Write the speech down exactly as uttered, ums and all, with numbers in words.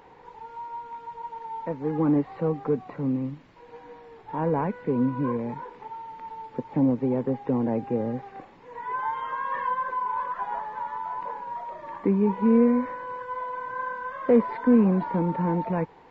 Everyone is so good to me. I like being here. But some of the others don't, I guess. Do you hear? They scream sometimes like